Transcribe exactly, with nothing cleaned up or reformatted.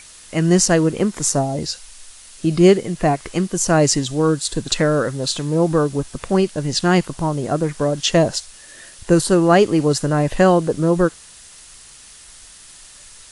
and this I would emphasize. He did, in fact, emphasize his words to the terror of Mister Milburgh with the point of his knife upon the other's broad chest, though so lightly was the knife held that Milburgh